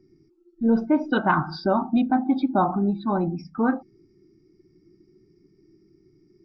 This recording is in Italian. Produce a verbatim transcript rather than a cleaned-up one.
Lo stesso Tasso vi partecipò con i suoi discorsi